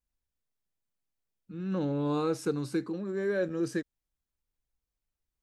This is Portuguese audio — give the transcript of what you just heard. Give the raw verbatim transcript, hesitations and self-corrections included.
Nossa, não sei como, é, não sei.